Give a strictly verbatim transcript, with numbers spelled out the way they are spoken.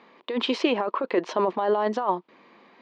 Don't you see how crooked some of my lines are?